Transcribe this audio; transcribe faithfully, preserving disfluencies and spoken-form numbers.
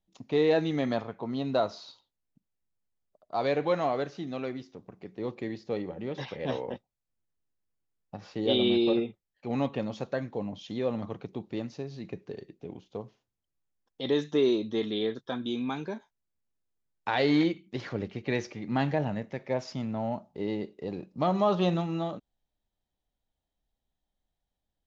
¿Qué anime me recomiendas? A ver, bueno, a ver si no lo he visto, porque te digo que he visto ahí varios, pero así a lo mejor ¿Y que uno que no sea tan conocido, a lo mejor que tú pienses y que te, te gustó. eres de, de leer también manga? Ahí, híjole, ¿qué crees? Que manga, la neta, casi no. Eh, el, bueno, más bien, no, no,